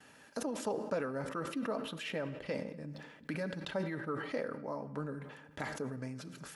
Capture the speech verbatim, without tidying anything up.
Ethel felt better after a few drops of champagne and began to tidy her hair while Bernard packed the remains of the